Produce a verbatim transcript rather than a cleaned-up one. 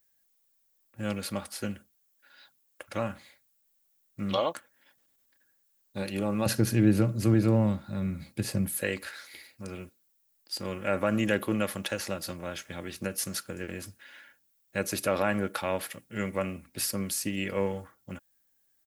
Ja, das macht Sinn. Total. Mhm. Na? Ja, Elon Musk ist sowieso, sowieso ein ähm, bisschen fake. Also, so, er war nie der Gründer von Tesla zum Beispiel, habe ich letztens gelesen. Er hat sich da reingekauft, irgendwann bis zum C E O und